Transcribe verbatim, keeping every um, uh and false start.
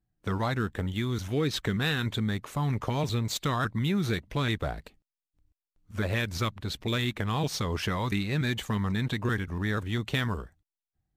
The writer can use voice command to make phone calls and start music playback. The heads-up display can also show the image from an integrated rear-view camera.